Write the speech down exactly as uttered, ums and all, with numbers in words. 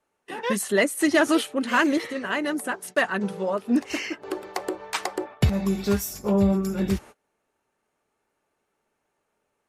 Das lässt sich ja so spontan nicht in einem Satz beantworten. Da geht es um die